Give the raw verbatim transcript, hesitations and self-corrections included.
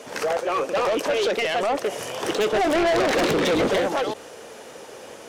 Don't, don't touch the camera. You can't touch the camera.